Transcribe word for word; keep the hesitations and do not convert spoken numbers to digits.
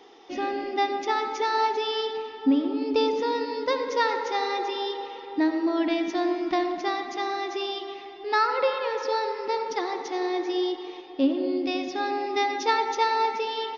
സ്വന്തം ചാച്ചാജി നിന്റെ സ്വന്തം ചാച്ചാജി നമ്മുടെ സ്വന്തം ചാച്ചാജി നാടിനു സ്വന്തം ചാച്ചാജി എൻ്റെ സ്വന്തം ചാച്ചാജി